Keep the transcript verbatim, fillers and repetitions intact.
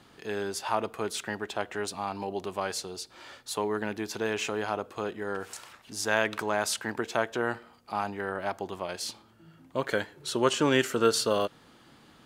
is how to put screen protectors on mobile devices. So what we're going to do today is show you how to put your Zag glass screen protector on your Apple device. Okay, so what you'll need for this uh,